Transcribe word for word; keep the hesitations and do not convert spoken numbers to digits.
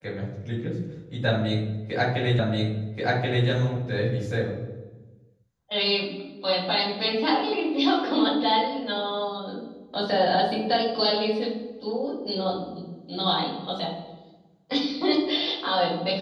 que me expliques. Y también, que- ¿a qué le, también, que- a qué le llaman ustedes liceo? Eh, pues para empezar, liceo como tal, no, o sea, así tal cual dices tú, no, no hay, o sea, a ver,